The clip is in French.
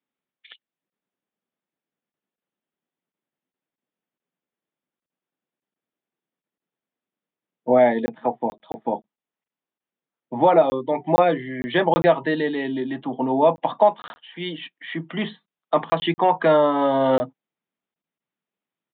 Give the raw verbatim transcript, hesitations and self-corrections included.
Ouais, il est trop fort, trop fort. Voilà, heu, donc moi je j'aime regarder les les les les tournois. Par contre, je suis je je suis plus un pratiquant qu'un